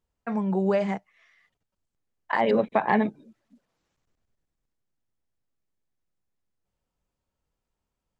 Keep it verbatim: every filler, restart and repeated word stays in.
من جواها. ايوه فانا